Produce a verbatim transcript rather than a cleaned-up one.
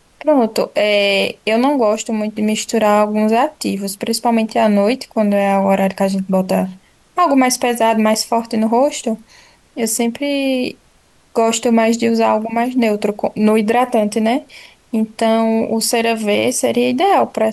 Pronto, é, eu não gosto muito de misturar alguns ativos, principalmente à noite, quando é o horário que a gente bota algo mais pesado, mais forte no rosto. Eu sempre gosto mais de usar algo mais neutro co- no hidratante, né? Então, o CeraVe seria ideal para